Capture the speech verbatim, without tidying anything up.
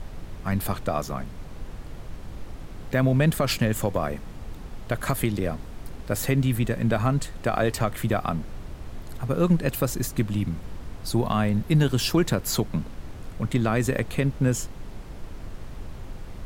Einfach da sein. Der Moment war schnell vorbei. Der Kaffee leer, das Handy wieder in der Hand, der Alltag wieder an. Aber irgendetwas ist geblieben. So ein inneres Schulterzucken und die leise Erkenntnis,